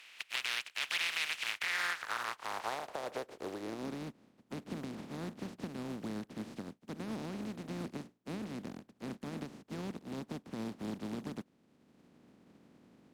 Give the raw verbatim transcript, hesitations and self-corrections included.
Whether it's everyday managing affairs or, or all projects or reality, it can be hard just to know where to start. But now all you need to do is answer that and find a skilled local pro who will deliver the